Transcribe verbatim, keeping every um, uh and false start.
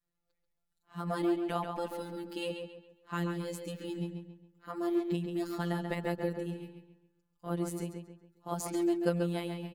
ہماری top performer کے حالیہ استعفے نے ہماری ٹیم میں خلا پیدا کر دی ہے اور اس سے حوصلے میں کمی آئی ہے۔